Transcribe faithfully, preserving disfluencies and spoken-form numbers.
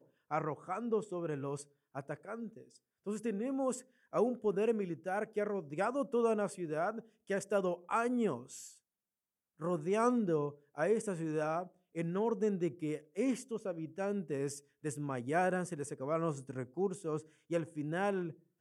arrojando sobre los atacantes. Entonces tenemos a un poder militar que ha rodeado toda una ciudad, que ha estado años rodeando a esta ciudad en orden de que estos habitantes desmayaran, se les acabaran los recursos y al final